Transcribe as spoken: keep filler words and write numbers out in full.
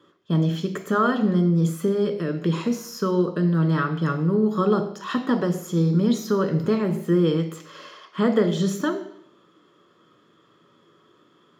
يعني في كتار من النساء بيحسّوا إنه اللي عم بيعملوه غلط حتى بس يمارسوا إمتاع الذات هذا الجسم